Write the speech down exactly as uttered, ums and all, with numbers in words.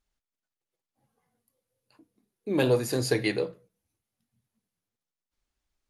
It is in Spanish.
Me lo dicen seguido.